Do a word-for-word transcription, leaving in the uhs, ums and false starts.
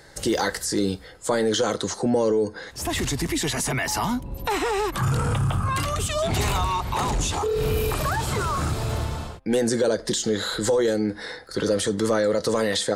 akcji, fajnych żartów, humoru. Stasiu, czy ty piszesz es em es a? Mamusiu! Wybieram Mamusia. Międzygalaktycznych wojen, które tam się odbywają, ratowania świata.